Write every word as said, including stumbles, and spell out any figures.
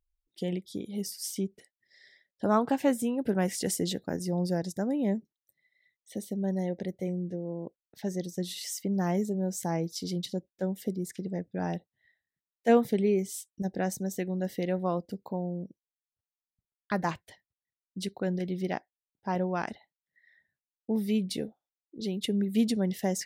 aquele que ressuscita. Tomar um cafezinho, por mais que já seja quase onze horas da manhã. Essa semana eu pretendo fazer os ajustes finais do meu site. Gente, eu tô tão feliz que ele vai pro ar. Tão feliz. Na próxima segunda-feira eu volto com a data de quando ele virá para o ar. O vídeo, gente, o vídeo manifesto